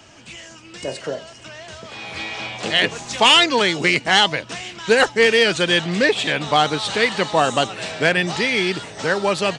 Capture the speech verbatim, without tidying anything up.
That's correct. And finally, we have it. There it is, an admission by the State Department that indeed there was a